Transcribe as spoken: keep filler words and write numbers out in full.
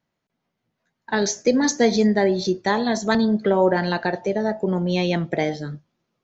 Els temes d'agenda digital es van incloure en la cartera d'Economia i Empresa.